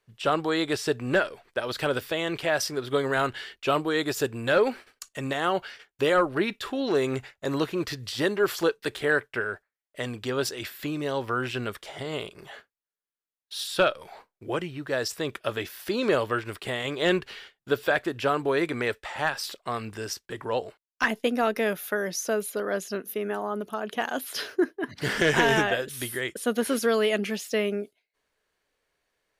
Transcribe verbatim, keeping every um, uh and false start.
John Boyega said no. That was kind of the fan casting that was going around. John Boyega said no, and now they are retooling and looking to gender flip the character and give us a female version of Kang. So, what do you guys think of a female version of Kang and the fact that John Boyega may have passed on this big role? I think I'll go first as the resident female on the podcast. uh, That'd be great. So this is really interesting.